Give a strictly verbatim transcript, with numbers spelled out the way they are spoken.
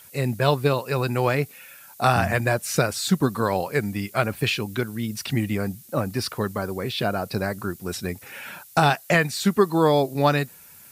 in Belleville, Illinois. Uh, and that's uh, Supergirl in the unofficial Goodreads community on, on Discord, by the way. Shout out to that group listening. Uh, and Supergirl wanted